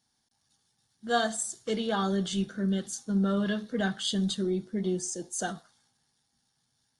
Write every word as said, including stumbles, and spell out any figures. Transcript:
Thus, ideology permits the mode of production to reproduce itself.